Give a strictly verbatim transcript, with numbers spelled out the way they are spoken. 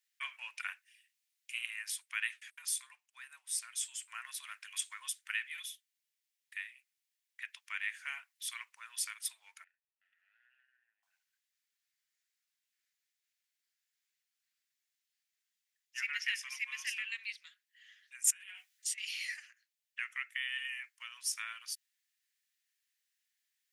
O- Otra, que su pareja solo pueda usar sus manos durante los juegos previos. ¿Ok? Que tu pareja solo pueda usar su boca. Yo Sí me, creo que sal- solo sí me puedo salió usar. la misma. ¿En serio? Sí. Yo creo que puedo usar